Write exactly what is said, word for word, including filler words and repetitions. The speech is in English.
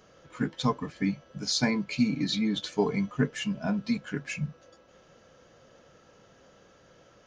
Cryptography: the same key is used for encryption and decryption.